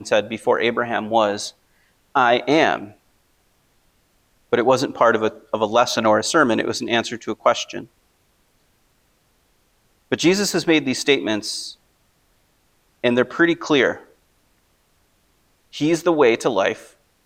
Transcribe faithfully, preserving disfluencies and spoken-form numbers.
said, before Abraham was, I am. But it wasn't part of a, of a lesson or a sermon. It was an answer to a question. But Jesus has made these statements, and they're pretty clear. He's the way to life.